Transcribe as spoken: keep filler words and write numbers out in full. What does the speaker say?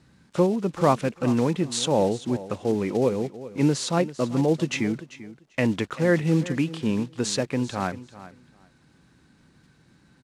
So the prophet anointed Saul with the holy oil in the sight of the multitude, and declared him to be king the second time.